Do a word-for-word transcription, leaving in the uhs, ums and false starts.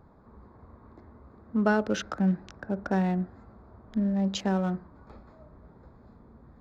Бабушка какая? Начало.